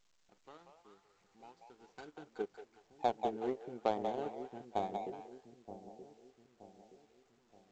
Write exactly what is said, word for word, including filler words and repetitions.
Apparently, most of the sentences have been written by nerds and scientists.